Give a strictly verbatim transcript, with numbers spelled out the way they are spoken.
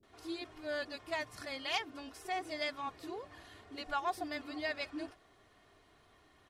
Équipe de quatre élèves, donc seize élèves en tout. Les parents sont même venus avec nous.